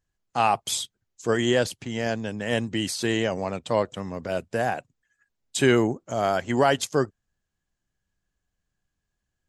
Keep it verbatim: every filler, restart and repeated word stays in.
ops for E S P N and N B C. I want to talk to him about that. To uh, he writes for